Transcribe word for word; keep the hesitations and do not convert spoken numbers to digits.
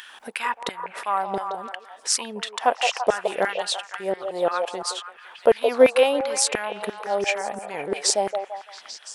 The captain, for a moment, seemed touched by the earnest appeal of the artist, but he regained his stern composure and merely said,